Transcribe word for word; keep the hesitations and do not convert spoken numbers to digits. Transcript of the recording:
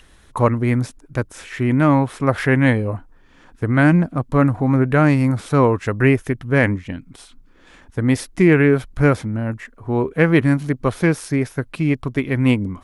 convinced that she knows Lacheneur, the man upon whom the dying soldier breathed vengeance, the mysterious personage who evidently possesses the key to the enigma.